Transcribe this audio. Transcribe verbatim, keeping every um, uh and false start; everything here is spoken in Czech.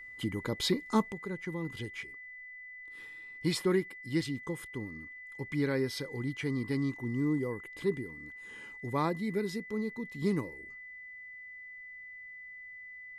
ti do kapsy a pokračoval v řeči. Historik Jiří Kovtun, opíraje se o líčení deníku New York Tribune, uvádí verzi poněkud jinou.